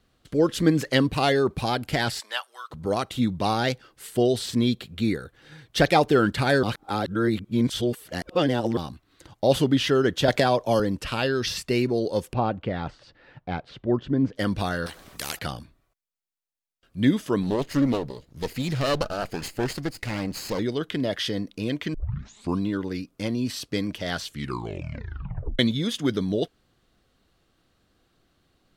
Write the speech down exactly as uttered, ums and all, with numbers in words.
Sportsman's Empire Podcast Network, brought to you by Full Sneak Gear. Check out their entire Also be sure to check out our entire stable of podcasts at sportsmans empire dot com. New from Moultrie Mobile, the Feed Hub offers first-of-its-kind cellular connection and con- for nearly any spin cast feeder roll. And used with the Moultrie